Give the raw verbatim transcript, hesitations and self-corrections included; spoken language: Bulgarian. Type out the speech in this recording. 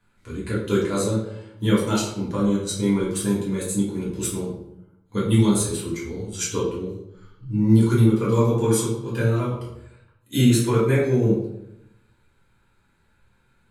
Нали, както той каза, ние в нашата компания сме имали последните месеци никой не пуснал, което никога не се е случвало, защото никой не ми предлага по-високо платена работа. И според него